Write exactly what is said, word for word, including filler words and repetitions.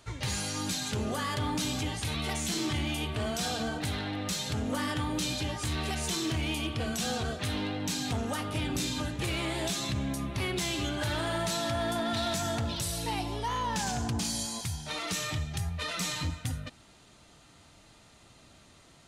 So why don't we just kiss and make up? Why don't we just kiss and make up? Why can't we forgive and make love? Make love.